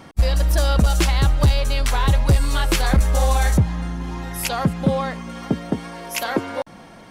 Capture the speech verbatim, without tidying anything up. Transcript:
Fill the tub up halfway, then ride it with my surfboard. Surfboard. Surfboard.